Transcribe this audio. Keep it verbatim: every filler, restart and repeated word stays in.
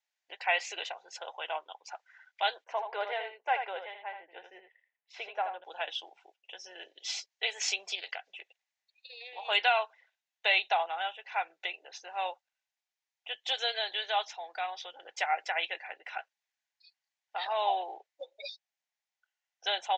就开四个小时车回到农场，反正从隔天再隔天开始就是心脏就不太舒服，就是类似心悸的感觉。我回到北岛，然后要去看病的时候，就就真的就是要从刚刚说那个加加医科开始看，然后真的超